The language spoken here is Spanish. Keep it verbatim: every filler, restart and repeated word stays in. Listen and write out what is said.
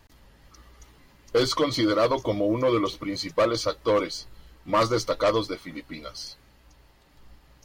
Es considerado como uno de los principales actores más destacados de Filipinas.